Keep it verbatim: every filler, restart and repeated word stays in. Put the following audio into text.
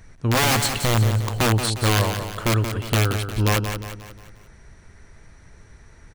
The words came in a cold snarl, curdled the hearer's blood.